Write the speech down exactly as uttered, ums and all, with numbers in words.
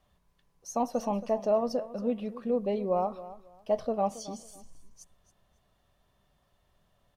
cent soixante-quatorze rue du Clos Bailloire, quatre-vingt-six,